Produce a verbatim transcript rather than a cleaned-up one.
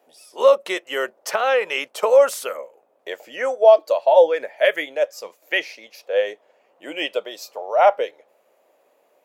Look at your tiny torso. If you want to haul in heavy nets of fish each day, you need to be strapping.